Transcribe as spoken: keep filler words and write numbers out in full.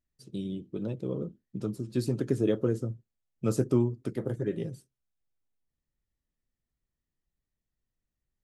y pues nadie te va a ver. Entonces yo siento que sería por eso. No sé tú, ¿tú qué preferirías?